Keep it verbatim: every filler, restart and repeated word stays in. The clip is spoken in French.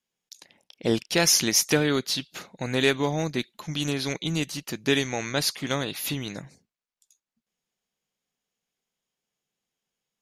Elle casse les stéréotypes en élaborant des combinaisons inédites d'éléments masculins et féminins.